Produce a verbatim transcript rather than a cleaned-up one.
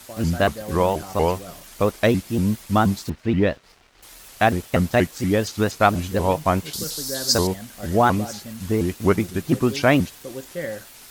in that role for about eighteen months to three years. And it can take two years to establish the whole function. So once the, the people change,